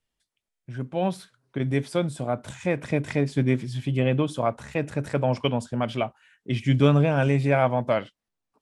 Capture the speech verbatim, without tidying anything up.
Je pense que Devson sera très, très, très, ce, ce Figueiredo sera très, très, très dangereux dans ce match-là. Et je lui donnerai un léger avantage.